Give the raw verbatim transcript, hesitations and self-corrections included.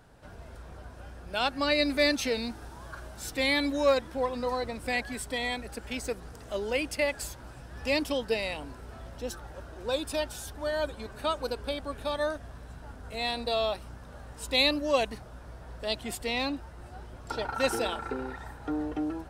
Not my invention. Stan Wood, Portland, Oregon. Thank you, Stan. It's a piece of a latex dental dam. Just a latex square that you cut with a paper cutter. And uh, Stan Wood. Thank you, Stan. Check this out.